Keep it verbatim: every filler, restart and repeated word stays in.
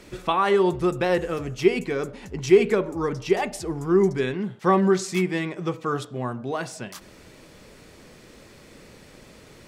Filed the bed of Jacob, Jacob rejects Reuben from receiving the firstborn blessing.